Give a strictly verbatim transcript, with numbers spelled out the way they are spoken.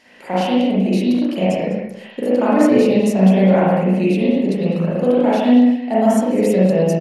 Depression in patients with cancer, with the conversation centering around the confusion between clinical depression and less severe symptoms